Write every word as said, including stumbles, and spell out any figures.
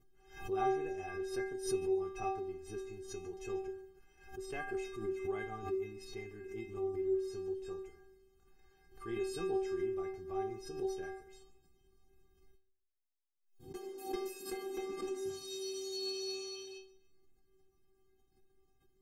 Allows you to add a second cymbal on top of the existing cymbal tilter. The stacker screws right onto any standard eight millimeter cymbal tilter. Create a cymbal tree by combining cymbal stackers.